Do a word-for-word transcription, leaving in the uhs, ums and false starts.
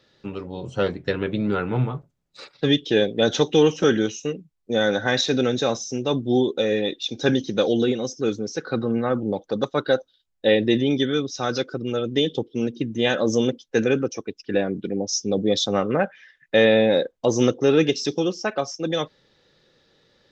bu söylediklerime bilmiyorum ama. Tabii ki. Yani çok doğru söylüyorsun. Yani her şeyden önce aslında bu e, şimdi tabii ki de olayın asıl öznesi kadınlar bu noktada. Fakat e, dediğin gibi bu sadece kadınları değil toplumdaki diğer azınlık kitleleri de çok etkileyen bir durum aslında bu yaşananlar. E, azınlıkları geçecek olursak aslında bir